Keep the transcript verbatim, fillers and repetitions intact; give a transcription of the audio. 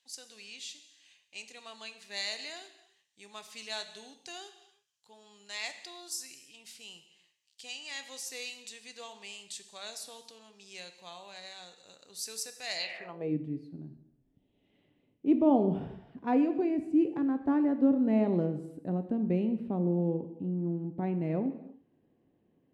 um sanduíche entre uma mãe velha e uma filha adulta com netos, enfim, quem é você individualmente, qual é a sua autonomia, qual é a, a, o seu C P F no meio disso, né? E, bom, aí eu conheci a Natália Dornelas, ela também falou em um painel,